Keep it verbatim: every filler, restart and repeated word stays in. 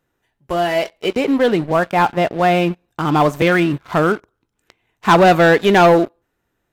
but it didn't really work out that way. Um, I was very hurt. However, you know,